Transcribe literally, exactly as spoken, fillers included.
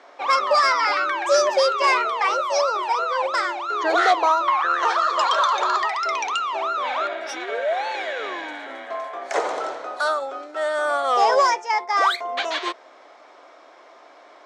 快过来，进去这儿反省五分钟吧。真的吗？